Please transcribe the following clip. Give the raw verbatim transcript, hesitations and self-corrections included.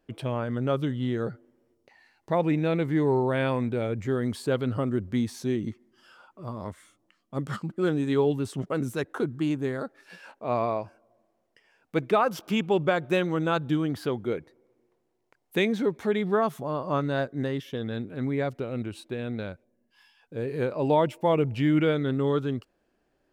time, another year. Probably none of you were around uh, during seven hundred B C. Uh, I'm probably the oldest ones that could be there. Uh, but God's people back then were not doing so good. Things were pretty rough on, on that nation, and, and we have to understand that. A, a large part of Judah and the northern